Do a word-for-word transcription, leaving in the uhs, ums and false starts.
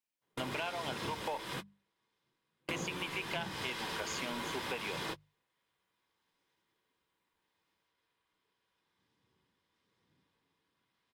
Nombraron al grupo, que significa educación superior.